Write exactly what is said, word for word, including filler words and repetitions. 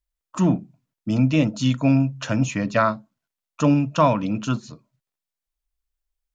注：明殿基工程学家钟兆琳之子。